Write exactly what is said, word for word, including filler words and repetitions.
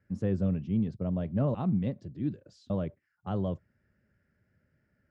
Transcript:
and say his own a genius, but I'm like, no, I'm meant to do this. So like, I love